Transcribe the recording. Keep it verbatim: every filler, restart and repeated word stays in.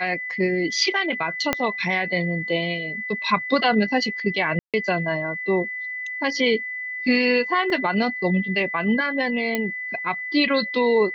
그 시간에 맞춰서 가야 되는데 또 바쁘다면 사실 그게 안 되잖아요. 또 사실 그 사람들 만나도 너무 좋은데 만나면은 그 앞뒤로 또